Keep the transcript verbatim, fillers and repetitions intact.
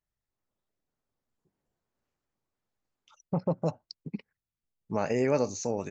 まあ、英語だとそう